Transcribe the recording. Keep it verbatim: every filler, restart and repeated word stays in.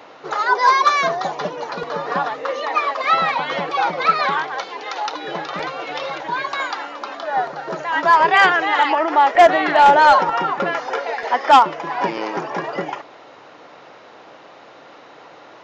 తమ్ముడు మా అక్క తింటాడా అక్క